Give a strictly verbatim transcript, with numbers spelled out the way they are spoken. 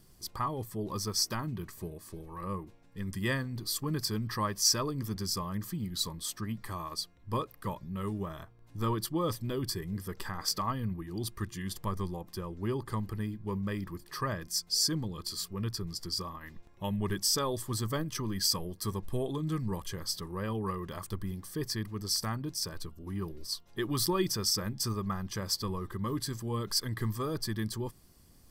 as powerful as a standard four forty. In the end, Swinnerton tried selling the design for use on streetcars, but got nowhere. Though it's worth noting the cast iron wheels produced by the Lobdell Wheel Company were made with treads similar to Swinnerton's design. Onward itself was eventually sold to the Portland and Rochester Railroad after being fitted with a standard set of wheels. It was later sent to the Manchester Locomotive Works and converted into a